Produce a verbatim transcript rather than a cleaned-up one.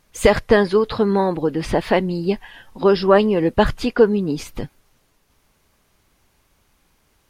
Certains autres membres de sa famille rejoignent le Parti communiste.